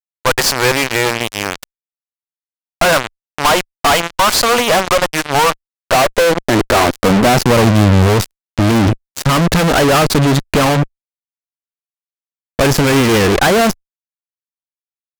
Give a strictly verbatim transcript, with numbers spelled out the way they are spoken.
but it's very rarely used. Um, my I personally am gonna use more counter and counter. That's what I use mostly. Sometimes I also use count, but it's very rare. I also